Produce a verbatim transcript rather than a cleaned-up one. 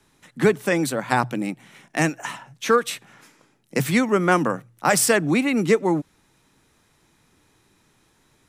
Good things are happening. And church, if you remember, I said we didn't get where